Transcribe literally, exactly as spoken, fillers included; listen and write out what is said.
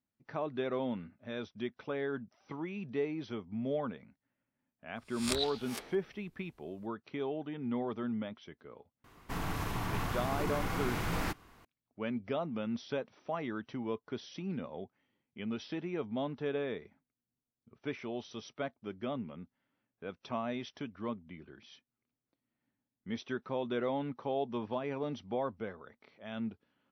Calderón has declared three days of mourning after more than fifty people were killed in northern Mexico. They died on Thursday when gunmen set fire to a casino in the city of Monterrey. Officials suspect the gunmen have ties to drug dealers. Mister Calderón called the violence barbaric and